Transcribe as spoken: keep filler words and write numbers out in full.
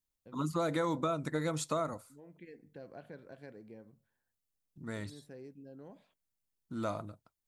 خلاص بقى جاوب بقى، انت كده كده مش هتعرف. ممكن، طب آخر آخر إجابة. ابن ماشي. سيدنا نوح. لا لا.